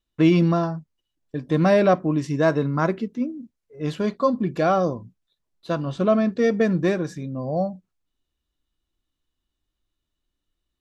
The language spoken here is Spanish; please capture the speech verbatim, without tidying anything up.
prima, el tema de la publicidad, del marketing, eso es complicado. O sea, no solamente es vender, sino